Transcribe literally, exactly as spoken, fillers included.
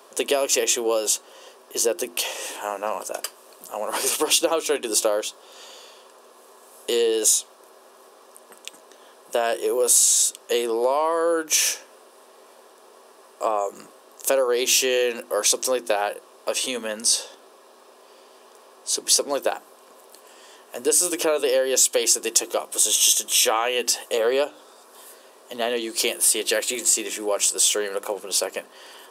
what the galaxy actually was is that the... I don't know what that... I want to write the brush now. I was trying to do the stars. Is that it was a large um, federation or something like that of humans. So it'd be something like that. And this is the kind of the area of space that they took up. This is just a giant area. And I know you can't see it, Jack. You can see it if you watch the stream in a couple of a second.